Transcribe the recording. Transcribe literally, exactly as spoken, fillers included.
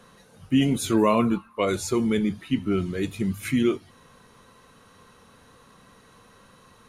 Being surrounded by so many people made him feel